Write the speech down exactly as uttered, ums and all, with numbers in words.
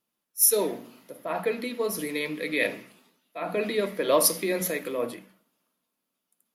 So, the faculty was renamed again, Faculty of Philosophy and Psychology.